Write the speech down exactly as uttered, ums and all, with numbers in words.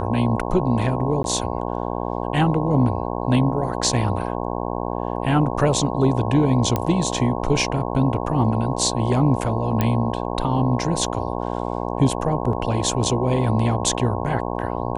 named Pudd'nhead Wilson, and a woman named Roxana. And presently the doings of these two pushed up into prominence a young fellow named Tom Driscoll, whose proper place was away in the obscure background.